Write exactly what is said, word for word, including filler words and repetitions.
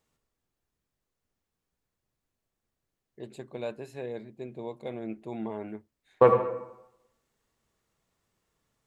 El chocolate se derrite en tu boca, no en tu mano. Por-